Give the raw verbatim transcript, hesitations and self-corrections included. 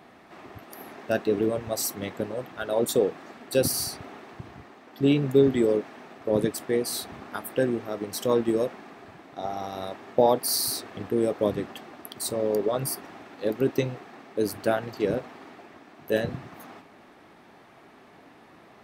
that everyone must make a note. And also just clean build your project space after you have installed your uh, pods into your project. So once everything is done here, then